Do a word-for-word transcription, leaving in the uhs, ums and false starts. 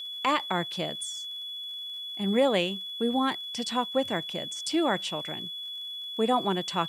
at our kids. And really, we want to talk with our kids, to our children. We don't want to talk